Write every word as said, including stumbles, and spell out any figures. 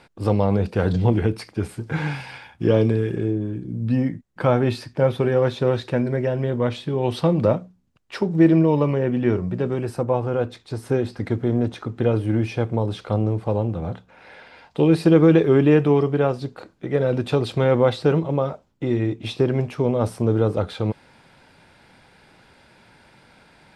Zamana ihtiyacım oluyor açıkçası. Yani e, bir kahve içtikten sonra yavaş yavaş kendime gelmeye başlıyor olsam da çok verimli olamayabiliyorum. Bir de böyle sabahları açıkçası işte köpeğimle çıkıp biraz yürüyüş yapma alışkanlığım falan da var. Dolayısıyla böyle öğleye doğru birazcık genelde çalışmaya başlarım ama e, işlerimin çoğunu aslında biraz akşam